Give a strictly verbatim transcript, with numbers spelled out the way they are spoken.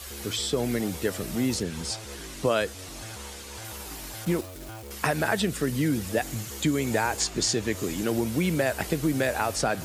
for so many different reasons. But, you know, I imagine for you that doing that specifically, you know, when we met, I think we met outside